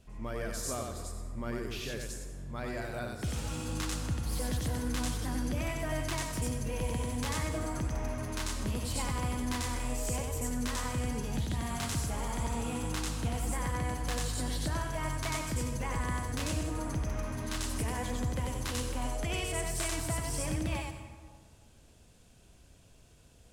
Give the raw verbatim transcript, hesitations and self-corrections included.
Моя слабость, мое счастье, моя радость. Все, что нужно мне, только в тебе найду. Нечаянное сердце мое нежное стоит. Я знаю точно, что когда тебя обниму, скажу такие, как ты, совсем-совсем не